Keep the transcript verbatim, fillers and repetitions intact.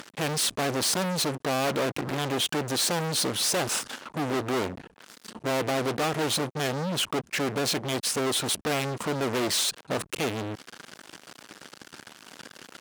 Hence, by the sons of God are to be understood the sons of Seth, who were good, while by the daughters of men, Scripture designates those who sprang from the race of Cain.